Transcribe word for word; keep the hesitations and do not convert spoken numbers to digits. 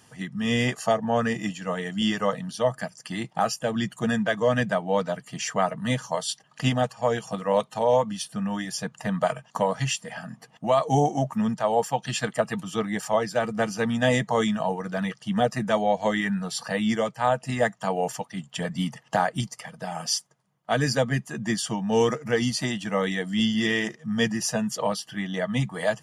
می فرمان اجرایوی را امضا کرد که از تولید کنندگان دوا در کشور می خواست قیمت‌های خود را تا بیست و نهم سپتامبر کاهش دهند و او اکنون توافق شرکت بزرگ فایزر در زمینه پایین آوردن قیمت دواهای نسخه‌ای را تحت یک توافق جدید تایید کرده است. الیزابت دسومور رئیس اجرایوی مدیسنز استرالیا می گوید